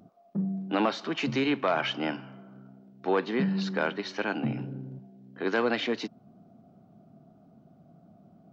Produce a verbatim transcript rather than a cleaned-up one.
На мосту четыре башни, по две с каждой стороны. Когда вы начнете